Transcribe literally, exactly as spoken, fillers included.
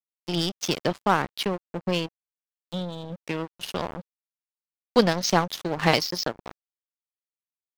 理解的话，就不会嗯，比如说不能相处还是什么。